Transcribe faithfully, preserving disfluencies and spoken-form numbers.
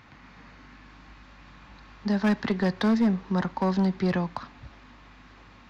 давай приготовим морковный пирог